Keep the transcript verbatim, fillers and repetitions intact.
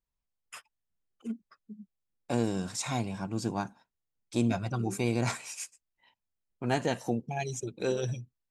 เออ ใช่เลยครับ รู้สึกว่า กินแบบไม่ต้องบุฟเฟต์ก็ ได้ มันน่าจะคุ้มค่าที่สุด เออ